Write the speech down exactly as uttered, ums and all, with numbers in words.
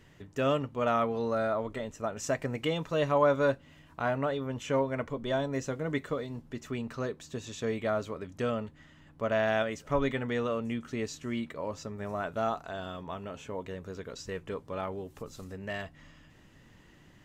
we've done, but I will uh, I will get into that in a second. The gameplay, however, I am not even sure what I'm going to put behind this. I'm going to be cutting between clips just to show you guys what they've done. But uh, it's probably going to be a little nuclear streak or something like that. Um, I'm not sure what gameplays I got saved up, but I will put something there.